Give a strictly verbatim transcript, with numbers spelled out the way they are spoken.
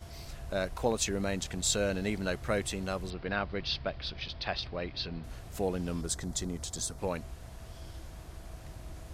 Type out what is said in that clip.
Uh, quality remains a concern, and even though protein levels have been average, specs such as test weights and falling numbers continue to disappoint.